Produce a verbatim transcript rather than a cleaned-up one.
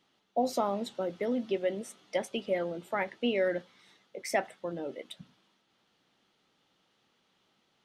All songs by Billy Gibbons, Dusty Hill and Frank Beard, except where noted.